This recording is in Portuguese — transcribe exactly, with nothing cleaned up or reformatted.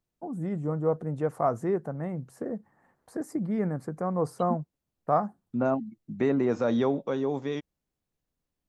uns vídeos onde eu aprendi a fazer também, para você, pra você seguir, né? Pra você ter uma noção, tá? Não, beleza. Aí eu, aí eu vejo